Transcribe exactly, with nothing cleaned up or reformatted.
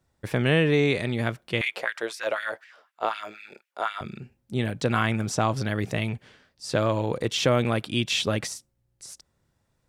for femininity, and you have gay characters that are, um, um, you know, denying themselves and everything. So it's showing like each like st-